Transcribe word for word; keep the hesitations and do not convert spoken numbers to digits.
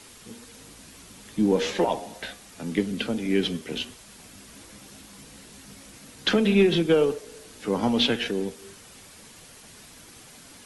You were flogged and given twenty years in prison. twenty years ago, for a homosexual,